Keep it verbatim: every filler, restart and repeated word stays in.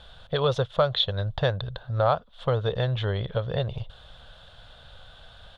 It was a function intended not for the injury of any.